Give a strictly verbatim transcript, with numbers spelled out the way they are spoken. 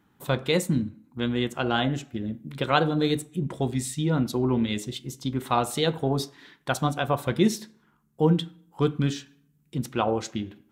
vergessen, wenn wir jetzt alleine spielen, gerade wenn wir jetzt improvisieren, solomäßig, ist die Gefahr sehr groß, dass man es einfach vergisst und rhythmisch ins Blaue spielt.